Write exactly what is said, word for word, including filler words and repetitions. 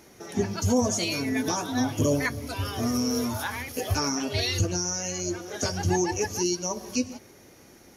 คุณโทษสนั่นบ้านหนองปรงทนายจันทูลเอฟซีน้องกิ๊บ